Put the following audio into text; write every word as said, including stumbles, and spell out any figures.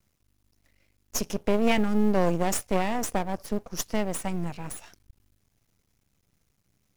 Txikipedian ondo idaztea ez da batzuk uste bezain erraza.